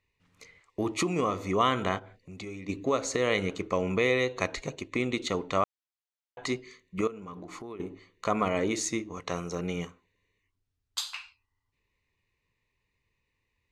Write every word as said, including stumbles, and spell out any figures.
Uchumi wa viwanda ndio ilikuwa sera yenye kipaumbele katika kipindi cha utawala wa John Magufuli kama rais wa Tanzania.